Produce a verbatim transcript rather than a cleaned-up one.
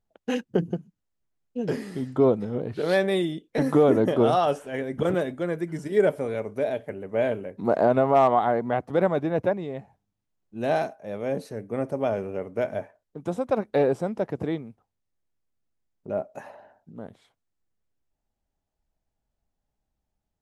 الجونة ماشي. ثمانية. الجونة الجونة. اه أصل الجونة الجونة دي جزيرة في الغردقة، خلي بالك. ما انا ما ما- معتبرها مدينة تانية. لا يا باشا، الجونة تبع الغردقة. انت سانتا آه، سانتا كاترين. لا. ماشي.